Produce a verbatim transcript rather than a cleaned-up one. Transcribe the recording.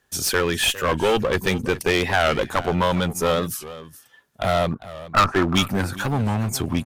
necessarily struggled. I think that they had a couple moments of, um, I don't say weakness, a couple moments of weakness.